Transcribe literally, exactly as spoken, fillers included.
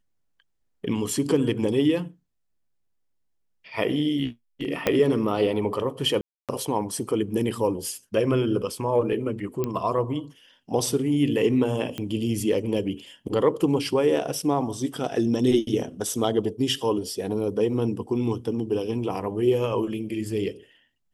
الموسيقى اللبنانية، حقيقي حقيقي انا ما يعني ما جربتش قبل كده اسمع موسيقى لبناني خالص. دايما اللي بسمعه لا اما بيكون عربي مصري، لا اما انجليزي اجنبي. جربت من شويه اسمع موسيقى المانيه بس ما عجبتنيش خالص. يعني انا دايما بكون مهتم بالاغاني العربيه او الانجليزيه.